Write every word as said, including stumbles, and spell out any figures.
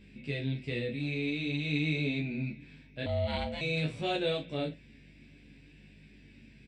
الكريم الذي خلقك